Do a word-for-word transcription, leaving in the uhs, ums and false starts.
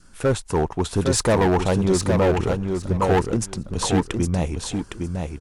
First thought was to discover what I knew of the murderer and cause instant pursuit to be made.